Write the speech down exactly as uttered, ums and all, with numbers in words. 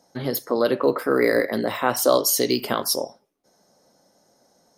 He began his political career in the Hasselt City Council.